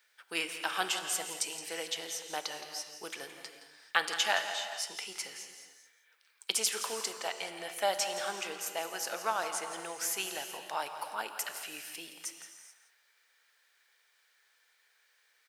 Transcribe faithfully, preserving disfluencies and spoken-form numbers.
with one hundred seventeen villages, meadows, woodland, and a church, Saint Peter's. It is recorded that in the thirteen hundreds there was a rise in the North Sea level by quite a few feet.